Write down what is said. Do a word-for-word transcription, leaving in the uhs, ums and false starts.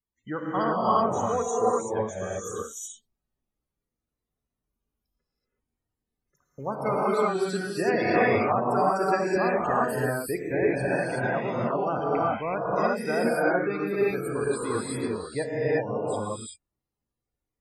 Your online sports experts. What's our listeners today on the Hot Dog Today podcast? Big things happening in our life, but is that a big thing for the Steelers? Get more.